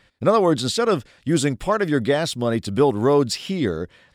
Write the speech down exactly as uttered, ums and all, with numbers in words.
In other words, instead of using part of your gas money to build roads here